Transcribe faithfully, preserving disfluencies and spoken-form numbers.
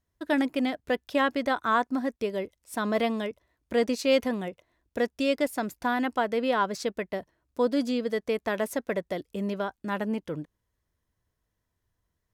നൂറുകണക്കിന് പ്രഖ്യാപിത ആത്മഹത്യകൾ, സമരങ്ങൾ, പ്രതിഷേധങ്ങൾ, പ്രത്യേക സംസ്ഥാന പദവി ആവശ്യപ്പെട്ട് പൊതുജീവിതത്തെ തടസ്സപ്പെടുത്തൽ എന്നിവ നടന്നിട്ടുണ്ട്.